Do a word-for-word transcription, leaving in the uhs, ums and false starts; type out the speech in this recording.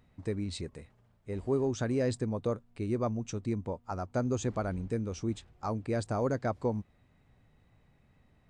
T V siete. El juego usaría este motor, que lleva mucho tiempo adaptándose para Nintendo Switch, aunque hasta ahora Capcom